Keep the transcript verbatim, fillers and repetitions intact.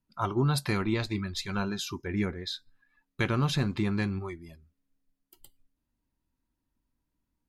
algunas teorías dimensionales superiores, pero no se entienden muy bien.